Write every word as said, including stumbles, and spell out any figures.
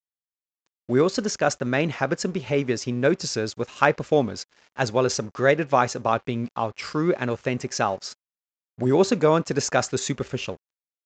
We also discussed the main habits and behaviors he notices with high performers, as well as some great advice about being our true and authentic selves. We also go on to discuss the superficial,